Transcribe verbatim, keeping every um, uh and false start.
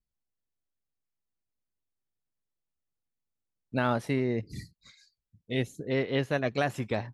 No, sí, es, e- esa es la clásica.